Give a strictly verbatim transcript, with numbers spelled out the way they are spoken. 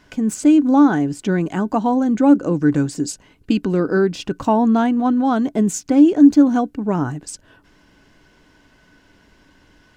can save lives during alcohol and drug overdoses. People are urged to call nine one one and stay until help arrives.